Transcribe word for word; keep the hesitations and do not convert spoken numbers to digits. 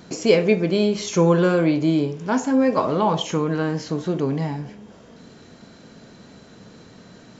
see everybody stroller already. Last time where got a lot of strollers also don't have.